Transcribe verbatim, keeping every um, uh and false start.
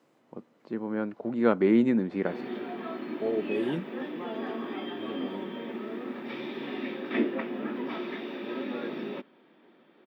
어찌 보면 고기가 메인인 음식이라지. 오, 메인?